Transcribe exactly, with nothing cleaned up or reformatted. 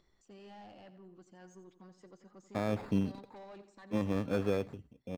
Você é, é blue, você é azul, como se você fosse Ah, um sim. melancólico, sabe? Aham, exato.